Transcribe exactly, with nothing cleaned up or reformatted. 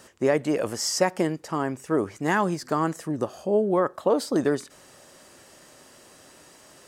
the idea of a second time through. Now he's gone through the whole work closely. There's